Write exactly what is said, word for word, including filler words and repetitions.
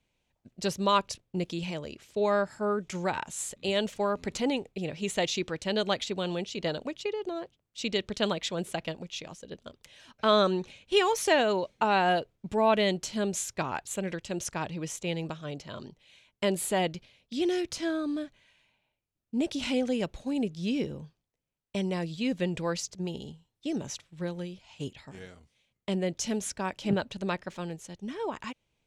just mocked Nikki Haley for her dress and for pretending, you know, he said she pretended like she won when she didn't, which she did not. She did pretend like she won second, which she also did not. Um, he also uh, brought in Tim Scott, Senator Tim Scott, who was standing behind him, and said, you know, Tim, Nikki Haley appointed you, and now you've endorsed me. You must really hate her. Yeah. And then Tim Scott came up to the microphone and said, no, I